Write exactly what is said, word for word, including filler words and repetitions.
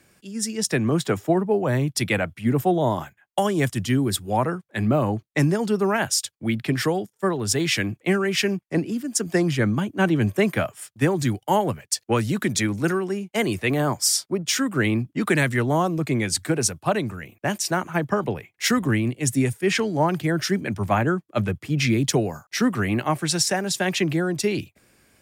Easiest and most affordable way to get a beautiful lawn. All you have to do is water and mow, and they'll do the rest. Weed control, fertilization, aeration, and even some things you might not even think of. They'll do all of it, while you can do literally anything else. With TruGreen, you can have your lawn looking as good as a putting green. That's not hyperbole. TruGreen is the official lawn care treatment provider of the P G A Tour. TruGreen offers a satisfaction guarantee.